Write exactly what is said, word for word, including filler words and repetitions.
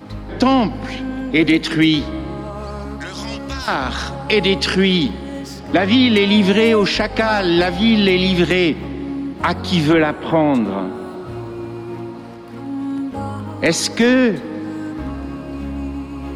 Le temple est détruit. Le rempart est détruit. La ville est livrée aux chacals. La ville est livrée à qui veut la prendre. Est-ce que